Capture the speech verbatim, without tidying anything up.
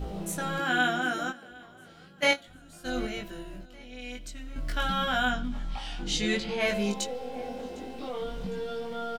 Son, that whosoever care to come should have eternal